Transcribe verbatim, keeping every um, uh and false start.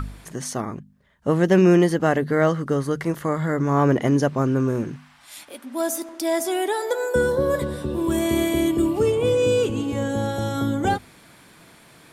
The song. Over the Moon is about a girl who goes looking for her mom and ends up on the moon. It was a desert on the moon when we arrived.